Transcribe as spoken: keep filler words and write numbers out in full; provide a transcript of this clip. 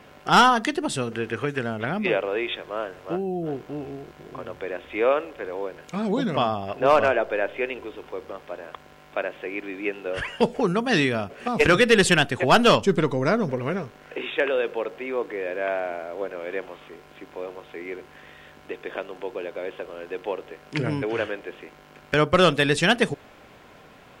Ah, ¿qué te pasó? ¿Te, te jodiste la, la gamba? Sí, la rodilla, mal, mal, uh, mal. Uh, uh, con operación, pero bueno. Ah, bueno. Upa, no, upa. no, la operación incluso fue más para para seguir viviendo. Uh, no me diga. Ah, ¿Pero qué te lesionaste? ¿Jugando? Sí, pero cobraron por lo menos. Y ya lo deportivo quedará, bueno, veremos si, si podemos seguir despejando un poco la cabeza con el deporte. Claro. Seguramente sí. Pero perdón, ¿te lesionaste jugando?